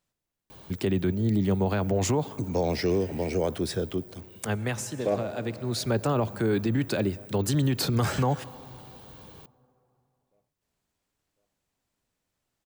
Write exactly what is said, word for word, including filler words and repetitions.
Calédonie. Lilian Maurer, bonjour. Bonjour, bonjour à tous et à toutes. Merci d'être avec nous ce matin alors que débute, allez, dans dix minutes maintenant,